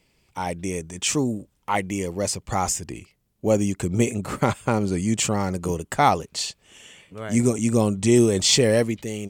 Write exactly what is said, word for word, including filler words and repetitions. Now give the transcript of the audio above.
idea, the true idea of reciprocity. Whether you're committing crimes or you trying to go to college, right. you go you gonna do and share everything